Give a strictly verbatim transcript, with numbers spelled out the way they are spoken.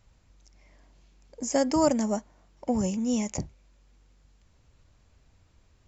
задорнова ой нет